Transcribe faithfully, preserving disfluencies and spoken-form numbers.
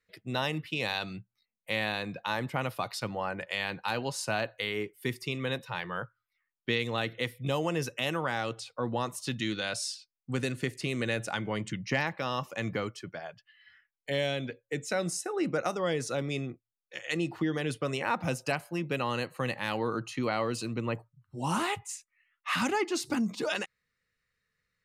nine p.m. and I'm trying to fuck someone, and I will set a fifteen minute timer being like, if no one is en route or wants to do this within fifteen minutes, I'm going to jack off and go to bed. And it sounds silly, but otherwise, I mean, any queer man who's been on the app has definitely been on it for an hour or two hours and been like, what? How did I just spend an